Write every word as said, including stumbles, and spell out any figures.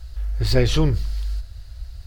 seizoen